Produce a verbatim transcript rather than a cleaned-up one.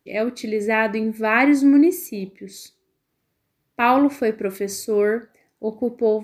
é utilizado em vários municípios. Paulo foi professor, ocupou